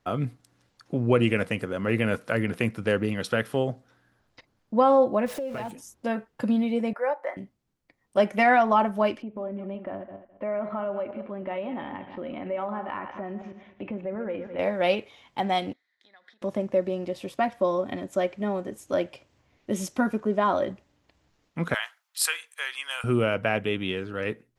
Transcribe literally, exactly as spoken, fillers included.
Um, what are you going to think of them? Are you going to are you going to think that they're being respectful? Well, what if they Like, that's the community they grew up in? Like there are a lot of white people in Jamaica. There are a lot of white people in Guyana actually, and they all have accents because they were raised there, right? And then, you know, people think they're being disrespectful and it's like, no, that's like this is perfectly valid. okay. So uh, you know who uh, Bad Baby is, right?